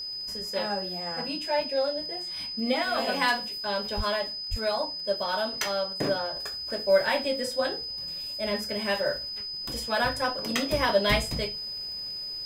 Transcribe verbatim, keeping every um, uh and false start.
Is oh, yeah. Have you tried drilling with this? No. I'm going to have um, Johanna drill the bottom of the clipboard. I did this one, and I'm just going to have her just right on top. You need to have a nice thick